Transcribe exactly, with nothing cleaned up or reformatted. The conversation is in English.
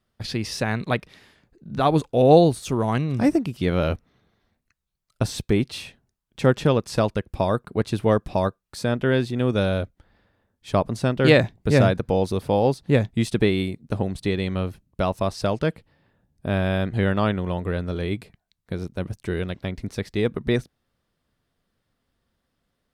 actually sent, like, that was all surrounding. I think he gave a a speech, Churchill, at Celtic Park, which is where Park Centre is, you know, the shopping centre yeah, beside yeah. the Balls of the Falls. Yeah. Used to be the home stadium of Belfast Celtic, um, who are now no longer in the league because they withdrew in like nineteen sixty-eight. But based